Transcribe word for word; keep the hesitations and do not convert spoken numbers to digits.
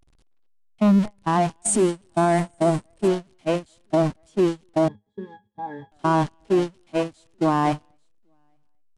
N I C R O P H O T O P R A P H Y